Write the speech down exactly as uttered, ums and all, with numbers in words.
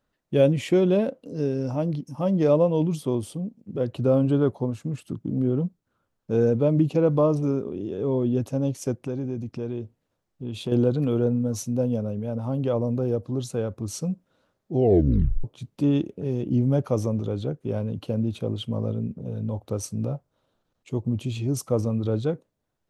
Yani şöyle e, hangi hangi alan olursa olsun belki daha önce de konuşmuştuk bilmiyorum. E, ben bir kere bazı e, o yetenek setleri dedikleri e, şeylerin öğrenilmesinden yanayım. Yani hangi alanda yapılırsa yapılsın o çok ciddi e, ivme kazandıracak. Yani kendi çalışmaların e, noktasında çok müthiş hız kazandıracak.